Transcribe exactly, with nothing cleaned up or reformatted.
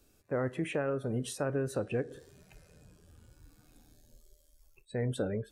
There are two shadows on each side of the subject. Same settings.